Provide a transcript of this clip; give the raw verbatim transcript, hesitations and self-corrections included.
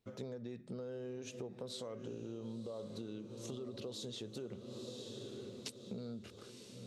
tinha dito, mas estou a pensar em mudar de fazer outra licenciatura.